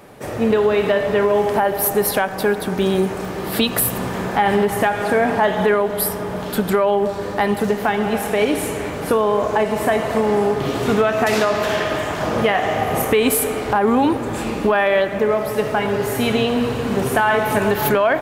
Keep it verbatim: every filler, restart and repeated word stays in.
in the way that the rope helps the structure to be fixed, and the structure helps the ropes to draw and to define this space. So I decided to, to do a kind of yeah, space, a room, where the ropes define the ceiling, the sides, and the floor.